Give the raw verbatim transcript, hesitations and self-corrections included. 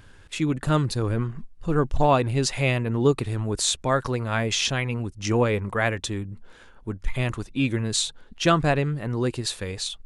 She would come to him, put her paw in his hand and look at him with sparkling eyes shining with joy and gratitude, would pant with eagerness, jump at him and lick his face.